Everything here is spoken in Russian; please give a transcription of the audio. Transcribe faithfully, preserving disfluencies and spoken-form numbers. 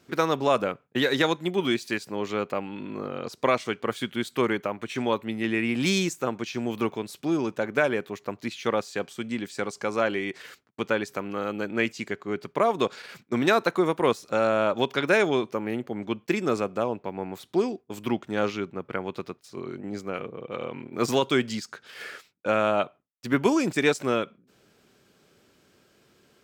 Капитана Блада. Я, я вот не буду, естественно, уже там э, спрашивать про всю эту историю, там, почему отменили релиз, там, почему вдруг он всплыл и так далее. Это уж там тысячу раз все обсудили, все рассказали и пытались там на- на- найти какую-то правду. У меня такой вопрос. Э, вот когда его, там, я не помню, год три назад, да, он, по-моему, всплыл вдруг неожиданно, прям вот этот, э, не знаю, э, золотой диск. Э, тебе было интересно